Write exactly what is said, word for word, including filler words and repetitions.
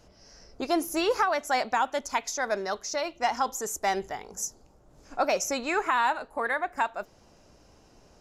You can see how it's like about the texture of a milkshake that helps suspend things. Okay, so you have a quarter of a cup of